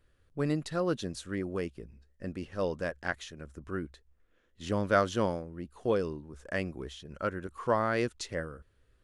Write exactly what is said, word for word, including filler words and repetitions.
When intelligence reawakened and beheld that action of the brute, Jean Valjean recoiled with anguish and uttered a cry of terror.